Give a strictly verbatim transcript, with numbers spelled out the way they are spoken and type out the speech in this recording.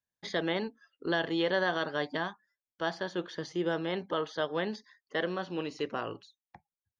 naixement, la riera de Gargallà passa successivament pels següents termes municipals.